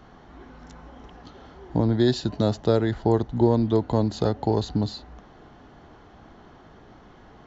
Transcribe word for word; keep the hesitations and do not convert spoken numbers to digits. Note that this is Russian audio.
он весит на старый форд гондо конца космос